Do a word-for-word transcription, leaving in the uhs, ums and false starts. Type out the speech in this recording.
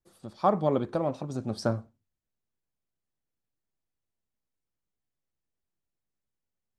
في حرب ولا بيتكلم عن الحرب ذات نفسها؟